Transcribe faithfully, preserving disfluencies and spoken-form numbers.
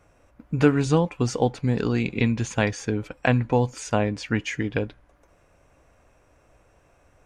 The result was ultimately indecisive and both sides retreated.